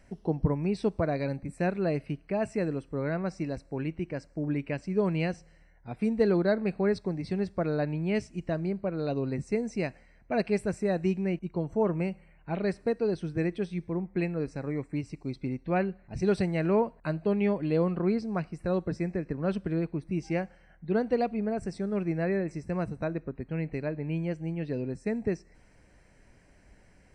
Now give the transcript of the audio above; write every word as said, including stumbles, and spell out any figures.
su compromiso para garantizar la eficacia de los programas y las políticas públicas idóneas a fin de lograr mejores condiciones para la niñez y también para la adolescencia, para que ésta sea digna y conforme al respeto de sus derechos y por un pleno desarrollo físico y espiritual. Así lo señaló Antonio León Ruiz, magistrado presidente del Tribunal Superior de Justicia, durante la primera sesión ordinaria del Sistema Estatal de Protección Integral de Niñas, Niños y Adolescentes.